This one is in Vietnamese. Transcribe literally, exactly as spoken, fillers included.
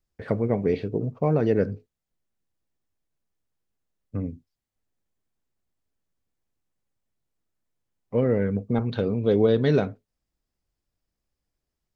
Không có công việc thì cũng khó lo gia đình. Ừ. Ủa rồi một năm Thượng về quê mấy lần?